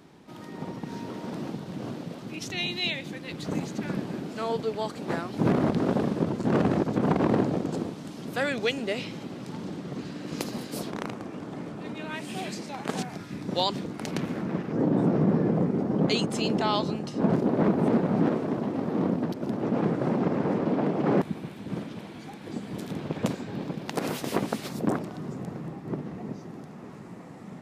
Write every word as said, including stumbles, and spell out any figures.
Are you staying here if I nip to these tires? No, we'll be walking down. Very windy. And your life force is that about? One. Eighteen thousand.